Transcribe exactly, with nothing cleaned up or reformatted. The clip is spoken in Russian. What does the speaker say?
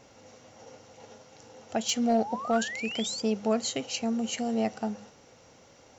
почему у кошки костей больше чем у человека